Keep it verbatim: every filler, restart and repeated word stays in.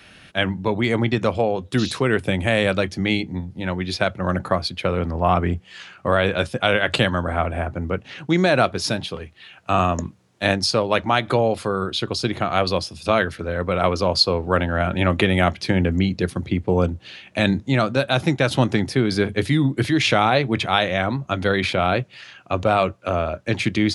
And but we and we did the whole through Twitter thing. Hey, I'd like to meet, and you know, we just happened to run across each other in the lobby, or I I, th I, I can't remember how it happened, but we met up essentially. Um, and so, like my goal for Circle City Con, I was also the photographer there, but I was also running around, you know, getting an opportunity to meet different people, and and you know, that, I think that's one thing too is if, if you if you're shy, which I am, I'm very shy about uh, introducing.